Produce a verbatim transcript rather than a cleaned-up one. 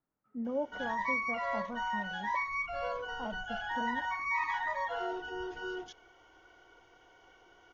No classes were ever held at the spring.